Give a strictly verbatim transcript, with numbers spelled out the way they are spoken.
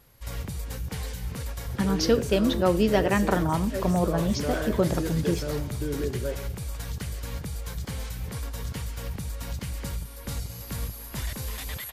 En el seu temps gaudí de gran renom com a organista i contrapuntista.